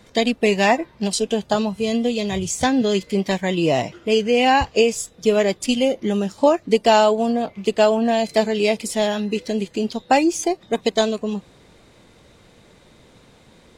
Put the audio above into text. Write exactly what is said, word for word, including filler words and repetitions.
Cortar y pegar, nosotros estamos viendo y analizando distintas realidades. La idea es llevar a Chile lo mejor de cada uno, de cada una de estas realidades que se han visto en distintos países, respetando como